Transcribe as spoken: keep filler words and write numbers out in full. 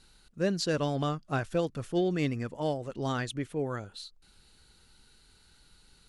Then said Alma, I felt the full meaning of all that lies before us.